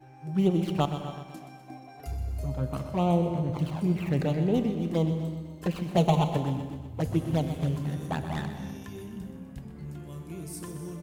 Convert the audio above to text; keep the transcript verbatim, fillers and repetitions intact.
really strong. And I got fine, and it's a huge trigger, and maybe even if she says I have to leave, like we can't say about that.